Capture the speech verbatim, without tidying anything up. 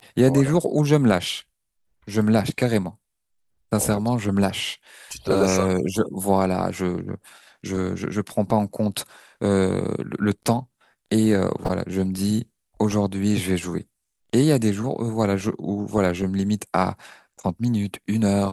Il y a des Voilà. jours où je me lâche. Je me lâche carrément. Voilà. Sincèrement, je me lâche. Tu te laisses aller. Euh, je, voilà, je, je, je, je prends pas en compte euh, le, le temps et euh, voilà, je me dis aujourd'hui je vais jouer. Et il y a des jours où voilà, je, où voilà, je me limite à trente minutes, une heure.